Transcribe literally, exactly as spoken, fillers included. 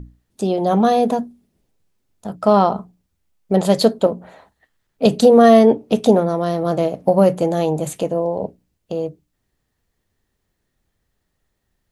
っていう名前だったか、ごめんなさい、ちょっと駅前、駅の名前まで覚えてないんですけど、えー